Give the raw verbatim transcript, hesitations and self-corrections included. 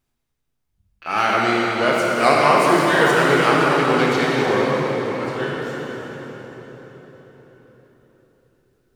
I I mean, that's hon honestly, it's weird, I mean, I'm the only one that changed the world. That's weird.